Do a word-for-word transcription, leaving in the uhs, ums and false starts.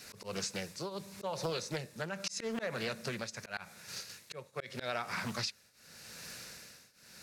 ことをですね、ずっとそうですねななきせいぐらいまでやっておりましたから、今日ここへ来ながら昔